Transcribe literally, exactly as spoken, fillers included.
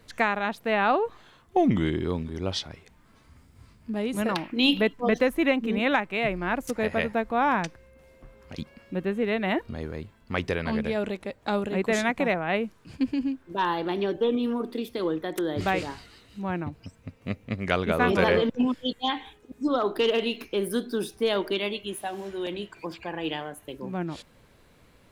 Eskar, aste hau? Ongi, ongi, lasai. Bai, bueno, bet, bete ziren kinielak, eh, Aimar, zuka aipatutakoak? Bai. Bete ziren, eh? Bai, bai. Maiterenak ere. Ongi aurre, aurre Maiterenak ere, bai. Bai, baina Demi Moore triste hueltatu da. Bai, bueno. Galgadot ere. Demi Moore ez du aukerarik, ez dut uste aukerarik izango duenik Oskarra irabazteko. Bueno.